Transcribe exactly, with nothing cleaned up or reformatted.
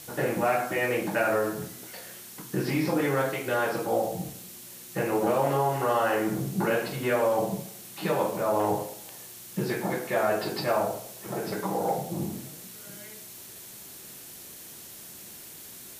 and black banding pattern is easily recognizable and the well-known rhyme, red to yellow, kill a fellow, is a quick guide to tell if it's a coral.